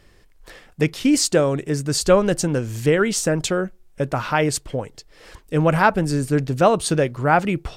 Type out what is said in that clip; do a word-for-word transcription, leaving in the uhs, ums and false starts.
The keystone is the stone that's in the very center at the highest point. And what happens is they're developed so that gravity